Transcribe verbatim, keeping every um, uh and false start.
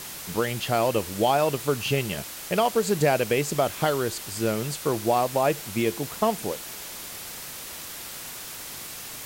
brainchild of Wild Virginia, and offers a database about high-risk zones for wildlife vehicle conflict.